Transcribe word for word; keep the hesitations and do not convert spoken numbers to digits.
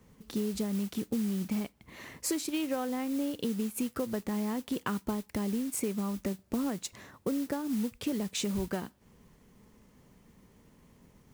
किए जाने की उम्मीद है। सुश्री रोलैंड ने एबीसी को बताया कि आपातकालीन सेवाओं तक पहुंच उनका मुख्य लक्ष्य होगा।